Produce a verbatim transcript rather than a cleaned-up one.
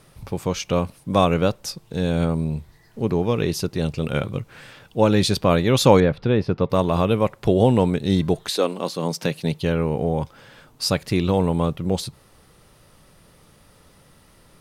på första varvet. Um, och då var racet egentligen över. Och Aleix Espargaro sa ju efter racet att alla hade varit på honom i boxen, alltså hans tekniker, och, och sagt till honom att du måste